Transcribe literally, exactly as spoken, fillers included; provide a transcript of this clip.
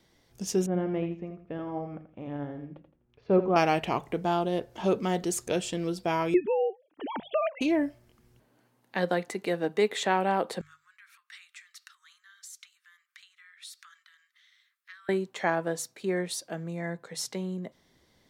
This is an amazing film, and so glad I talked about it. Hope my discussion was valuable. Here. I'd like to give a big shout out to my wonderful patrons, Polina, Stephen, Peter, Spunden, Ellie, Travis, Pierce, Amir, Christine,